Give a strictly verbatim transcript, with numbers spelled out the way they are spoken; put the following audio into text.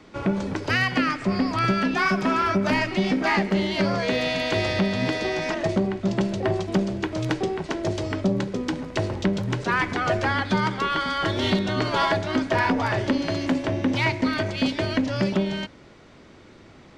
Màmá fún wọn lọ́mọ gbẹ̀mígbẹ̀mí òye. Sàkàndá lọ́mọ nínú ọdún táwa yìí.